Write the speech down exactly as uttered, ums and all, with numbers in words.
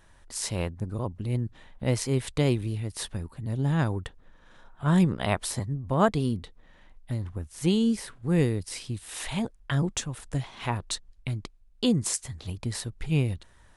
said the goblin, as if Davy had spoken aloud. "I'm absent-bodied." And with these words he fell out of the hat and instantly disappeared.